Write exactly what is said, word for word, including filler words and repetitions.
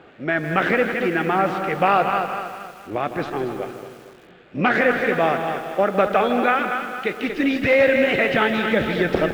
मैं मगरिब की नमाज के बाद वापस आऊंगा, मगरिब के बाद, और बताऊंगा कि कितनी देर में है जानी कैफियत खत्म।